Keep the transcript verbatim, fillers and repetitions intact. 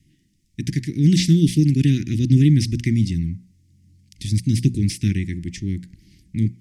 Это как он начинал, условно говоря, в одно время с Бэдкомедианом. То есть настолько он старый, как бы, чувак. Ну,